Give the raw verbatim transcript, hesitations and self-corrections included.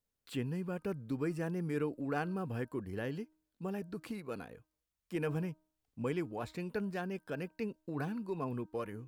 चेन्नईबाट Dubai जाने मेरो उडानमा भएको ढिलाइले मलाई दुःखी बनायो किनभने मैले वासिङ्टन जाने कनेक्टिङ उडान गुमाउनु पर्यो।